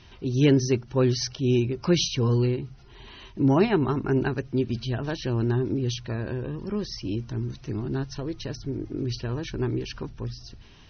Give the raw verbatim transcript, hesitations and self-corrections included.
język polski, kościoły. Moja mama nawet nie wiedziała, że ona mieszka w Rosji. Tam w tym. Ona cały czas myślała, że ona mieszka w Polsce.